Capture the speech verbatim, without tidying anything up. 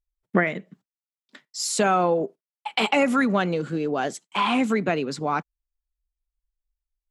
Right. So everyone knew who he was. Everybody was watching.